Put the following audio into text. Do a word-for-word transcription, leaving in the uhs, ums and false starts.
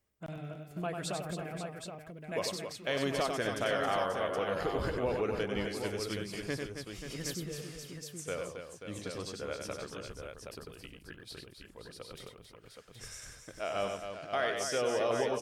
Uh, Microsoft coming out. Microsoft coming out next week. And we talked an entire hour about what, what would have been news for this week. Yes, we did. Yes, we did. So, so you can just listen to that separately to the feed for your sleep before this episode. All right. So, uh, what